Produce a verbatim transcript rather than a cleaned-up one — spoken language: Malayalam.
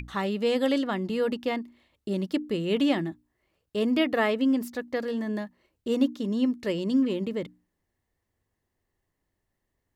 ഹൈവേകളിൽ വണ്ടിയോടിക്കാൻ എനിക്ക് പേടിയാണ്. എൻറെ ഡ്രൈവിംഗ് ഇൻസ്ട്രക്ടറിൽ നിന്ന് എനിക്ക് ഇനിയും ട്രെയിനിങ് വേണ്ടിവരും.